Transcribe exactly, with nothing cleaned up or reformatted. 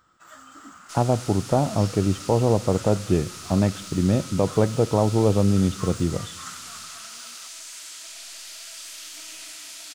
Ha d'aportar el que disposa l'apartat G, annex primer, del plec de clàusules administratives.